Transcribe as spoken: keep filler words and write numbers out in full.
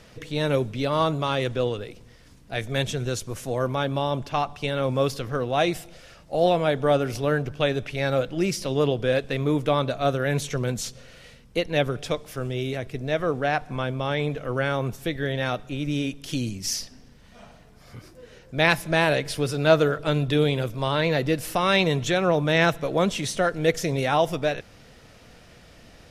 Piano beyond my ability. I've mentioned this before. My mom taught piano most of her life. All of my brothers learned to play the piano at least a little bit. They moved on to other instruments. It never took for me. I could never wrap my mind around figuring out eighty-eight keys. Mathematics was another undoing of mine. I did fine in general math, but once you start mixing the alphabet,